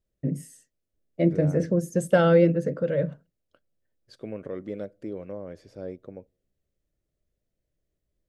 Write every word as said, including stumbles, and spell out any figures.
Es- Entonces Claro. justo estaba viendo ese correo. Es como un rol bien activo, ¿no? A veces hay como